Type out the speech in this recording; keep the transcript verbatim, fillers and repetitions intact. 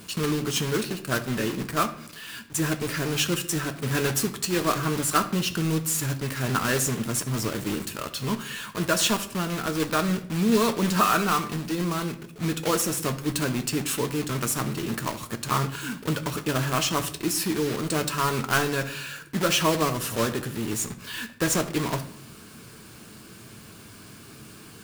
technologischen Möglichkeiten der Inka. Sie hatten keine Schrift, sie hatten keine Zugtiere, haben das Rad nicht genutzt, sie hatten kein Eisen und was immer so erwähnt wird. Ne? Und das schafft man also dann nur unter anderem, indem man mit äußerster Brutalität vorgeht, und das haben die Inka auch getan. Und auch ihre Herrschaft ist für ihre Untertanen eine überschaubare Freude gewesen. Deshalb eben auch